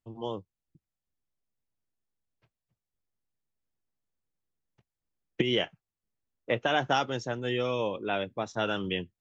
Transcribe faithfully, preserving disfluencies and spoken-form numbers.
modo. Pilla. Esta la estaba pensando yo la vez pasada también.